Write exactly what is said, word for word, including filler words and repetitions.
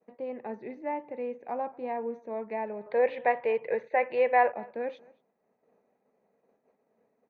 esetén az üzletrész alapjául szolgáló törzsbetét összegével a törzs